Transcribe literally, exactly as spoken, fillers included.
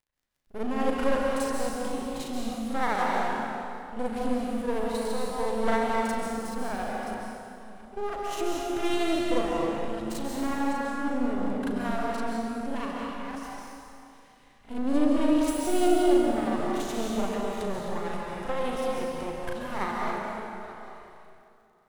When I got to the kitchen fire, looking for supper lamps and snacks, what should be there but a man's woman carrying flax? And you may see the man she went for my face with the cloud.